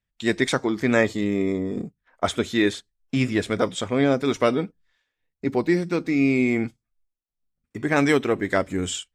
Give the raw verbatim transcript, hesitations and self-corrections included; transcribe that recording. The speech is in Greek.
και γιατί εξακολουθεί να έχει αστοχίες ίδιες μετά από τόσα χρόνια, αλλά τέλος πάντων υποτίθεται ότι υπήρχαν δύο τρόποι κάποιος